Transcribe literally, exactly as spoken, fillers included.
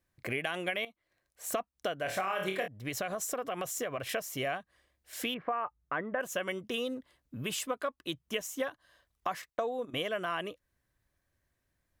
क्रीडाङ्गणे सप्तदशाधिकद्विसहस्रतमस्य वर्षस्य FIFA under seventeen विश्वकप् इत्यस्य अष्टौ मेलनानि